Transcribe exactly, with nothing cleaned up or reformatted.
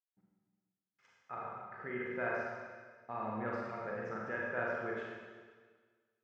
uh, Creative Fest. Um, we also talked about It's Not Dead Fest, which